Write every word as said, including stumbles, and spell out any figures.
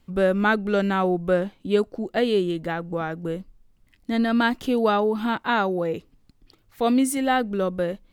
be magblɔ na wò be yeku eye yegagbɔ agbe. Nenema ke woawo hã awɔe. Fɔmizila gblɔ be